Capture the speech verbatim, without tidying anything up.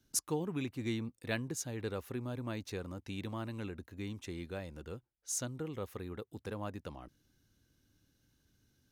Score വിളിക്കുകയും രണ്ട് side റഫറിമാരുമായി ചേർന്ന് തീരുമാനങ്ങൾ എടുക്കുകയും ചെയ്യുക എന്നത് സെൻട്രൽ റഫറിയുടെ ഉത്തരവാദിത്തമാണ്.